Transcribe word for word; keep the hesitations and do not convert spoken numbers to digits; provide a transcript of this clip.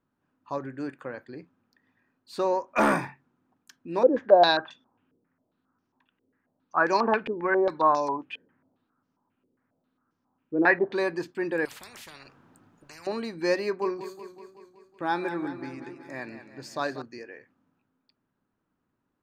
how to do it correctly. So notice that I don't have to worry about, when I declare this printf function, the only variable parameter will be the n, the size of the array.